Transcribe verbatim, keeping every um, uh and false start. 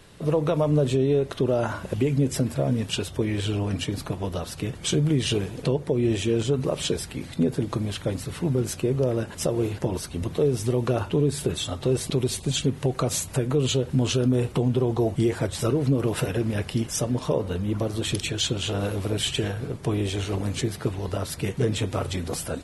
Droga, mam nadzieję, która biegnie centralnie przez Pojezierze Łęczyńsko-Wodawskie, przybliży to Pojezierze dla wszystkich, nie tylko mieszkańców lubelskiego, ale całej Polski, bo to jest droga turystyczna. To jest turystyczny pokaz tego, że możemy tą drogą jechać zarówno rowerem, jak i samochodem. I bardzo się cieszę, że wreszcie Pojezierze Łęczyńsko-Wodawskie będzie bardziej dostępne.